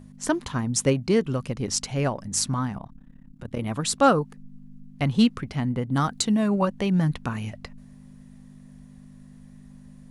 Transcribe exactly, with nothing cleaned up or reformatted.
Sometimes they did look at his tail and smile, but they never spoke, and he pretended not to know what they meant by it.